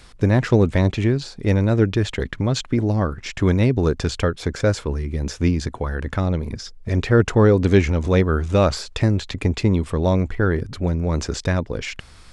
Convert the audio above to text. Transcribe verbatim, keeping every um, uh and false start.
The natural advantages in another district must be large to enable it to start successfully against these acquired economies, and territorial division of labor thus tends to continue for long periods when once established.